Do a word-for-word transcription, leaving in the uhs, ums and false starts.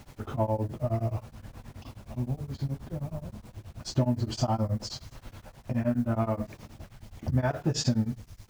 They're called uh, what was it? Uh, Stones of Silence. And uh, Matheson